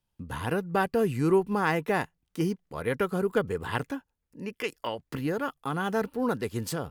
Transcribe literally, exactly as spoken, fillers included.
भारतबाट युरोपमा आएका केही पर्यटकहरूका व्यवहार त निकै अप्रिय र अनादरपूर्ण देखिन्छ।